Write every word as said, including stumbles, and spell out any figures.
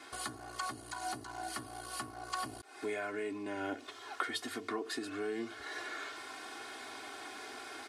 We are in uh, Christopher Brooks's room.